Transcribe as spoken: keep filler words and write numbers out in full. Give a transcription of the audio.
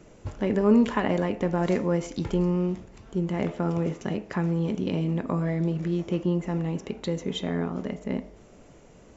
like the only part I liked about it was eating Din Tai Fung with like Ka-Ming at the end or maybe taking some nice pictures with Cheryl, that's it.